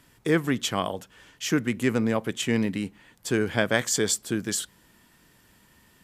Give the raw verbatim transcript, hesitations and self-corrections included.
Every child should be given the opportunity to have access to this